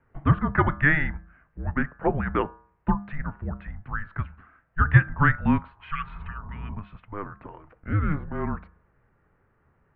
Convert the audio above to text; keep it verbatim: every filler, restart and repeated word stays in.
There's going to come a game where we make probably about thirteen or fourteen threes, because you're getting great looks. Shots just are good. It's just a matter of time. It is a matter of time.